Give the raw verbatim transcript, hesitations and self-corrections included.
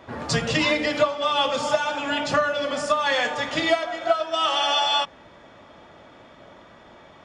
Tekiah Gedolah, the sound of the return of the Messiah. Tekiah Gedolah!